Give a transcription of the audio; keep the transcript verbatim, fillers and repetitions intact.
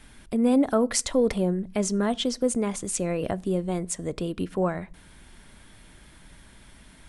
And then Oakes told him as much as was necessary of the events of the day before.